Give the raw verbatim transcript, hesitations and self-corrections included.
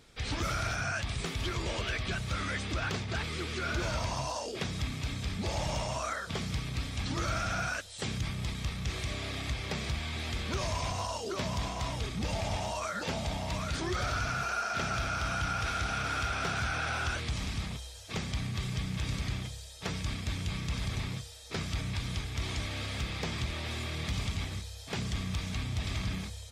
Friends, you only get the respect that you give. No more friends. No, no more, more friends.